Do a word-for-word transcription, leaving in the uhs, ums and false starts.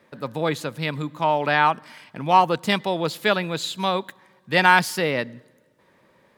the voice of him who called out, and while the temple was filling with smoke, then I said,